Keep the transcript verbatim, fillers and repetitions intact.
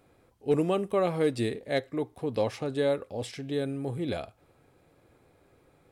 অনুমান করা হয় যে এক লক্ষ দশ হাজার অস্ট্রেলিয়ান মহিলা